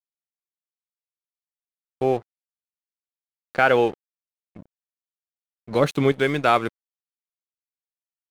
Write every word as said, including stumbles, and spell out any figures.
Pô, cara, eu gosto muito do M W.